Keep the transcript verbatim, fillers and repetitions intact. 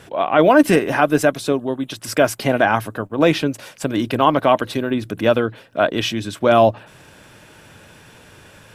I wanted to have this episode where we just discuss Canada-Africa relations, some of the economic opportunities, but the other uh, issues as well.